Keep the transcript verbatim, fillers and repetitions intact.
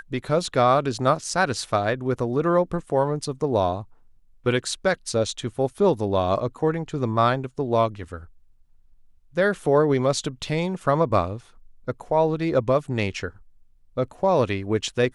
Because God is not satisfied with a literal performance of the law, but expects us to fulfill the law according to the mind of the lawgiver. Therefore we must obtain from above a quality above nature, a quality which they